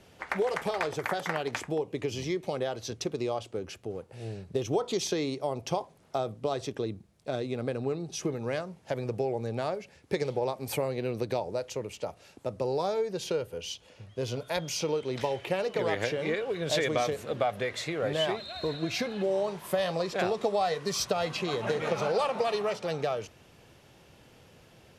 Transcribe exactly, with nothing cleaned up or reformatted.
Water polo is a fascinating sport because, as you point out, it's a tip of the iceberg sport. Mm. There's what you see on top of basically, uh, you know, men and women swimming around, having the ball on their nose, picking the ball up and throwing it into the goal, that sort of stuff. But below the surface, there's an absolutely volcanic here eruption. We yeah, we can see above, see. above decks here, actually. Now, but we should warn families yeah. to look away at this stage here because a lot of bloody wrestling goes.